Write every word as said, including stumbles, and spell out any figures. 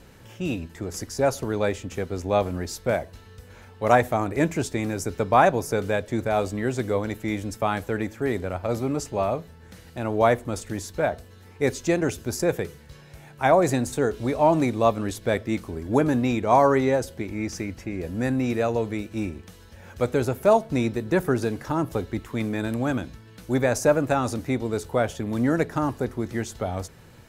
Key to a successful relationship is love and respect. What I found interesting is that the Bible said that two thousand years ago in Ephesians five thirty-three, that a husband must love and a wife must respect. It's gender specific. I always insert, we all need love and respect equally. Women need R E S P E C T and men need L O V E. But there's a felt need that differs in conflict between men and women. We've asked seven thousand people this question: when you're in a conflict with your spouse,